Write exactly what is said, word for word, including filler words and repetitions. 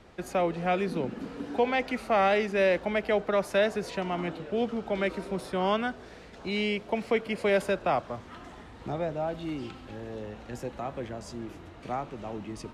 de Saúde realizou. Como é que faz, é, como é que é o processo desse chamamento público, como é que funciona e como foi que foi essa etapa? Na verdade, é, essa etapa já se trata da audiência